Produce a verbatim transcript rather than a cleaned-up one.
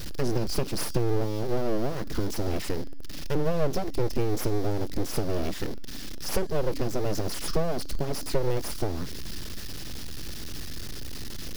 as though such a stimuli were a consolation, and while it did contain some word of conciliation, simply because it is as true as twice two makes four.